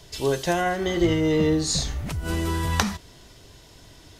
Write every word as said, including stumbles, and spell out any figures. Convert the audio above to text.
It's what time it is.